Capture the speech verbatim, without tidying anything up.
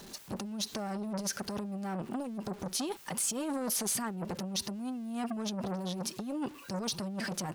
потому что люди, с которыми нам ну, не по пути, отсеиваются сами, потому что мы не можем предложить им того, что они хотят.